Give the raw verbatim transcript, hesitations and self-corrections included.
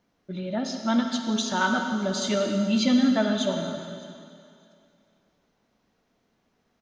Ulleres van expulsar a la població indígena de la zona.